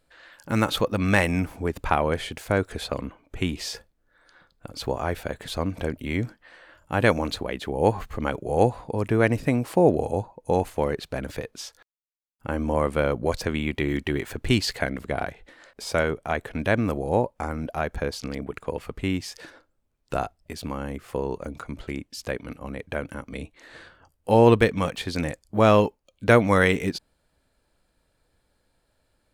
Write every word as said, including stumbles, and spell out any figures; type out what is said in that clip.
And that's what the men with power should focus on, peace. That's what I focus on, don't you? I don't want to wage war, promote war, or do anything for war or for its benefits. I'm more of a whatever you do, do it for peace kind of guy. So I condemn the war, and I personally would call for peace. That is my full and complete statement on it. Don't at me. All a bit much, isn't it? Well, don't worry, it's